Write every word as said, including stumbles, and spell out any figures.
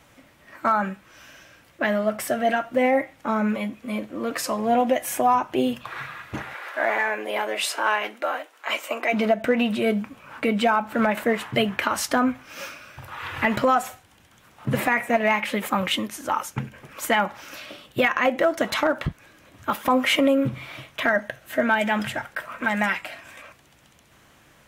Um, by the looks of it up there, um, it, it looks a little bit sloppy around the other side, but I think I did a pretty good, good job for my first big custom. And plus, the fact that it actually functions is awesome. So, yeah, I built a tarp, a functioning tarp for my dump truck, my Mack.